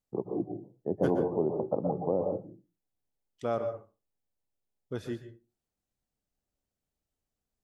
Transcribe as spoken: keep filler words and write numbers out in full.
Pero pues, es algo que puede pasar muy fácil. Claro, pues sí.